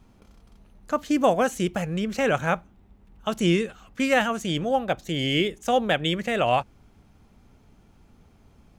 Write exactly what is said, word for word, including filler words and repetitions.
ก็พี่บอกว่าสีแผ่นนี้ไม่ใช่เหรอครับเอาสีพี่จะเอาสีม่วงกับสีส้มแบบนี้ไม่ใช่เหรอ